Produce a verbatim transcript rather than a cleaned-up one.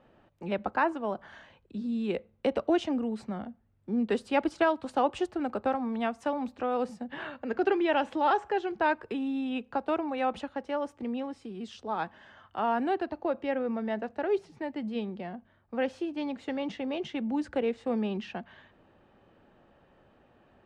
Я ей показывала, и это очень грустно. То есть я потеряла то сообщество, на котором у меня в целом строилось, на котором я росла, скажем так, и к которому я вообще хотела, стремилась и шла. Но это такой первый момент. А второй, естественно, это деньги. В России денег все меньше и меньше, и будет, скорее всего, меньше.